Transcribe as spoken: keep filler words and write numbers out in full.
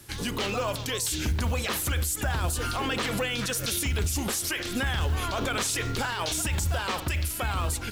You gon' love this, the way I flip styles. I'll make it rain just to see the truth stripped now. I got a shit pal, six style, thick files.